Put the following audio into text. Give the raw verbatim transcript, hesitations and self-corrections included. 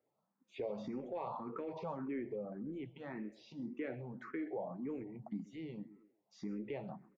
小型化和高效率的逆变器电路推广用于笔记型电脑。